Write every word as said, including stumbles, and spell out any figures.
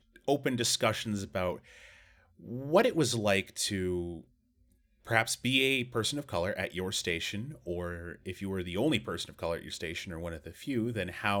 open discussions about what it was like to perhaps be a person of color at your station, or if you were the only person of color at your station or one of the few, then how